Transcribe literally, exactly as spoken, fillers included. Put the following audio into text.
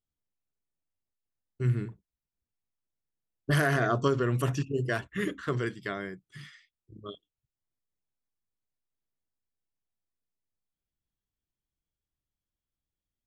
Mhm. Eh, apposta per non farti giocare, praticamente. Ma-